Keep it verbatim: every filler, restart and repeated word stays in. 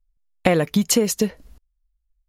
Allergiteste.